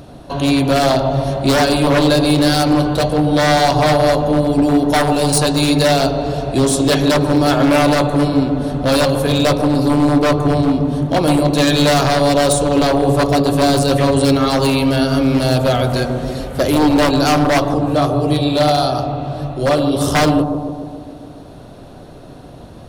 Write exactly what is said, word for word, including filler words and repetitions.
يا أيها الذين آمنوا اتقوا الله وقولوا قولا سديدا يصلح لكم أعمالكم ويغفر لكم ذنوبكم ومن يطع الله ورسوله فقد فاز فوزا عظيما. أما بعد فإن الأمر كله لله والخلق